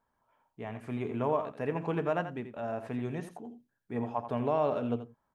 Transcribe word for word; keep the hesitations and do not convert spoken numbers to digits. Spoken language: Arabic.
يعني في اليو... اللي هو تقريبا كل بلد بيبقى في اليونسكو بيبقوا حاطين لها ال